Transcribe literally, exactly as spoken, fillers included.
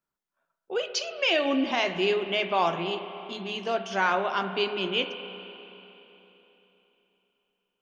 Wyt ti mewn heddiw neu fory i fi ddod draw am bum munud?